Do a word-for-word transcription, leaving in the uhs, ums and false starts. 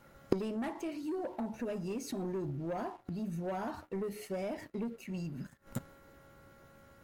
Les matériaux employés sont le bois, l'ivoire, le fer, le cuivre.